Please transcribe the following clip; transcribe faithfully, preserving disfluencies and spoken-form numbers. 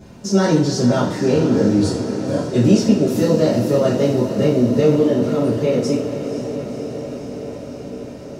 It's not even just about creating the music. Yeah. If these people feel that and feel like they will, they will, they're willing to come and pay a ticket.